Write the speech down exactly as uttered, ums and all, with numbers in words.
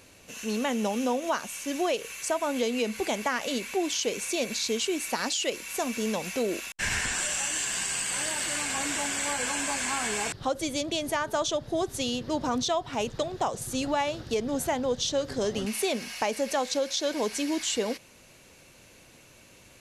弥漫浓浓瓦斯味，消防人员不敢大意，布水线持续洒水降低浓度。好几间店家遭受波及，路旁招牌东倒西歪，沿路散落车壳零件，白色轿车车头几乎全